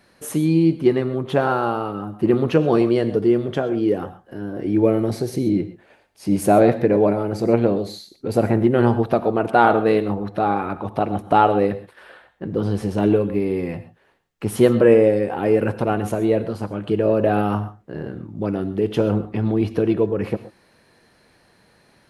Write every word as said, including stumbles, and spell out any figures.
Sí, tiene mucha, tiene mucho movimiento, tiene mucha vida. Eh, y bueno, no sé si, si sabes, pero bueno, a nosotros los, los argentinos nos gusta comer tarde, nos gusta acostarnos tarde. Entonces es algo que, que siempre hay restaurantes abiertos a cualquier hora. Eh, bueno, de hecho es, es muy histórico, por ejemplo.